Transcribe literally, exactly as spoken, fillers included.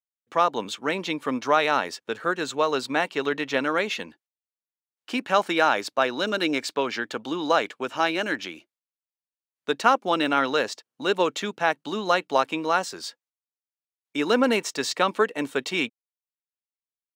problems ranging from dry eyes that hurt as well as macular degeneration. Keep healthy eyes by limiting exposure to blue light with high energy. The top one in our list, Livo two pack Blue Light Blocking Glasses. Eliminates discomfort and fatigue.